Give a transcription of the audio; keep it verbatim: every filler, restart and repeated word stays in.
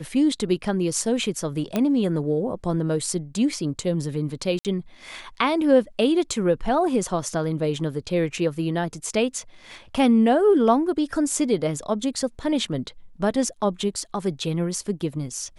refused to become the associates of the enemy in the war upon the most seducing terms of invitation, and who have aided to repel his hostile invasion of the territory of the United States, can no longer be considered as objects of punishment, but as objects of a generous forgiveness.